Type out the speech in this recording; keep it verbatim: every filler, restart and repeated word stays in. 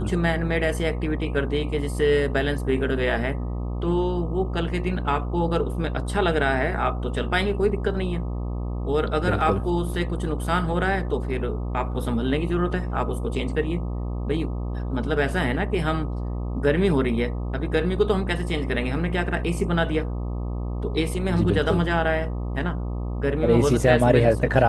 कुछ man made ऐसी activity कर दी कि जिससे बैलेंस बिगड़ गया है, तो वो कल के दिन आपको अगर उसमें अच्छा लग रहा है आप तो चल पाएंगे, कोई दिक्कत नहीं है। और अगर बिल्कुल। आपको उससे कुछ नुकसान हो रहा है तो फिर आपको संभलने की जरूरत है, आप उसको चेंज करिए भाई। मतलब ऐसा है ना कि हम गर्मी हो रही है, अभी गर्मी को तो हम कैसे चेंज करेंगे, हमने क्या करा, एसी बना दिया, तो एसी में जी हमको ज्यादा बिल्कुल। मजा आ रहा है है ना। गर्मी और में इसी बहुत से हमारी हेल्थ खराब